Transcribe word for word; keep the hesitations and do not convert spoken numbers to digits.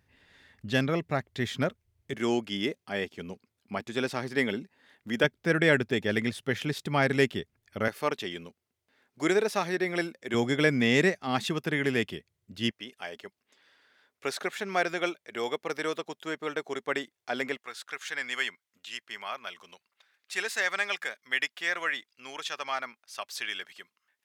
General practitioner രോഗിയെ അയക്കുന്നു. മറ്റു ചില സാഹചര്യങ്ങളിൽ വിദഗ്ധരുടെ അടുത്തേക്ക് അല്ലെങ്കിൽ സ്പെഷ്യലിസ്റ്റുമാരിലേക്ക് റെഫർ ചെയ്യുന്നു. ഗുരുതര സാഹചര്യങ്ങളിൽ രോഗികളെ നേരെ ആശുപത്രികളിലേക്ക് ജി പി അയക്കും. പ്രിസ്ക്രിപ്ഷൻ മരുന്നുകൾ, രോഗപ്രതിരോധ കുത്തിവയ്പ്പുകളുടെ കുറിപ്പടി അല്ലെങ്കിൽ പ്രിസ്ക്രിപ്ഷൻ എന്നിവയും ജി പിമാർ നൽകുന്നു. ചില സേവനങ്ങൾക്ക് മെഡിക്കെയർ വഴി നൂറ് ശതമാനം സബ്സിഡി ലഭിക്കും.